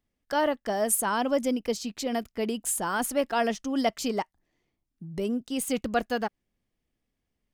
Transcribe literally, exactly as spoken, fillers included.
ಸರ್ಕಾರಕ್ಕ ಸಾರ್ವಜನಿಕ ಶಿಕ್ಷಣದ್ ಕಡಿಗ್ ಸಾಸ್ವೆ ಕಾಳಷ್ಟೂ ಲಕ್ಷಿಲ್ಲ, ಬೆಂಕಿ ಸಿಟ್ ಬರ್ತದ.